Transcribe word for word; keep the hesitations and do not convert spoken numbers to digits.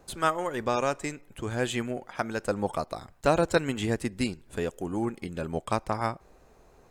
اسمعوا عبارات تهاجم حملة المقاطعة، تارة من جهة الدين فيقولون إن المقاطعة